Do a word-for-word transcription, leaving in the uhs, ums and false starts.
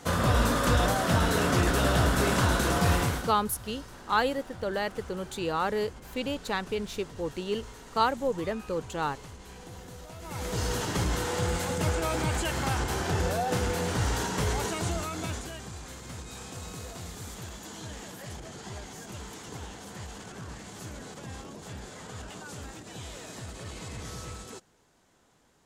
காம்ஸ்கி ஆயிரத்து தொள்ளாயிரத்து தொண்ணூற்றி ஆறு ஃபிடே சாம்பியன்ஷிப் போட்டியில் கார்போவிடம் தோற்றார்.